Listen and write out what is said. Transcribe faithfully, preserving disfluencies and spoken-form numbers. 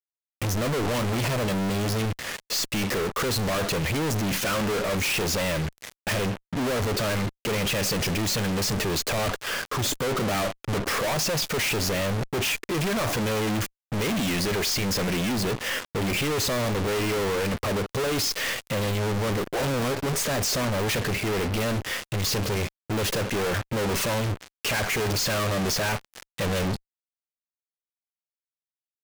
is, number one, we had an amazing speaker, Chris Martin. He is the founder of Shazam. I had a wonderful time getting a chance to introduce him and listen to his talk, who spoke about the process for Shazam, which, if you're not familiar, you've maybe used it or seen somebody use it, where you hear a song on the radio or in a public place, and then you would wonder, oh, what's that song? I wish I could hear it again. And you simply lift up your mobile phone, capture the sound on this app, and then